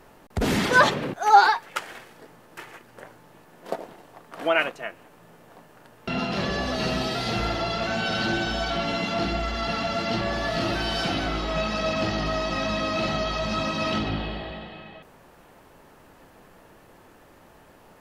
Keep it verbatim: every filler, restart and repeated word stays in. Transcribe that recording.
One out of ten.